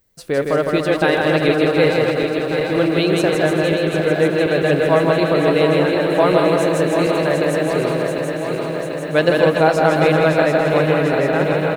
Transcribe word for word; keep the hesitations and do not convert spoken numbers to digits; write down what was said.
For a future time in a given location, human beings have certainly predicted the weather informally for millennia and formally since at least the nineteenth century. Weather forecasts are made by collecting quantitative data